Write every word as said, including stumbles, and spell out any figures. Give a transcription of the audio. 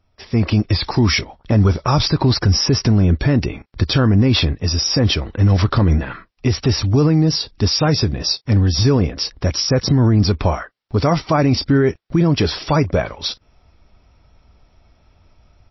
Thinking is crucial, and with obstacles consistently impending, determination is essential in overcoming them. It's this willingness, decisiveness, and resilience that sets Marines apart. With our fighting spirit, we don't just fight battles,